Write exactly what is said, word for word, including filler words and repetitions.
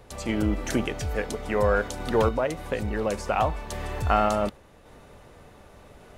to tweak it to fit with your, your life and your lifestyle. Um,